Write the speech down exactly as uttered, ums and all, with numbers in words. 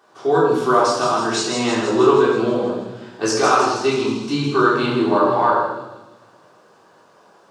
Important for us to understand a little bit more as God is digging deeper into our heart.